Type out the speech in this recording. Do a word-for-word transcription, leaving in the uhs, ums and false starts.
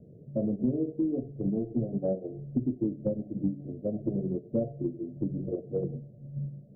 A majority of commercial novels typically tend to be conventionally accepted in physical affairs.